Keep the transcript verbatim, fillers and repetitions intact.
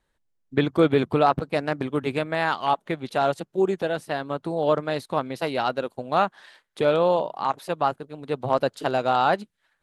बिल्कुल बिल्कुल, आपका कहना है बिल्कुल ठीक है, मैं आपके विचारों से पूरी तरह सहमत हूँ और मैं इसको हमेशा याद रखूंगा। चलो, आपसे बात करके मुझे बहुत अच्छा लगा आज।